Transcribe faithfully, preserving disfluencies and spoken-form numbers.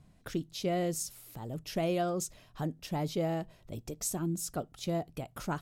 creatures, fellow trails, hunt treasure, they dig sand sculpture, get crafts